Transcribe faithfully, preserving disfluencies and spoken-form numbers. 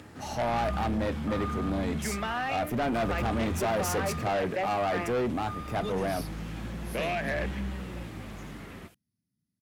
high unmet medical needs. Uh, if you don't know the company, it's A S X code R A D, market cap around. Go ahead.